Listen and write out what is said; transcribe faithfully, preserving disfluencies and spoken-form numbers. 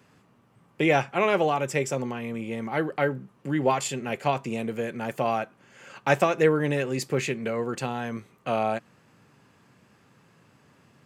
But yeah, I don't have a lot of takes on the Miami game. I, I rewatched it and I caught the end of it and I thought I thought they were going to at least push it into overtime. Uh,